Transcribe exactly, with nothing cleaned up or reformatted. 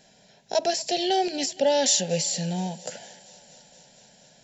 об остальном не спрашивай, сынок.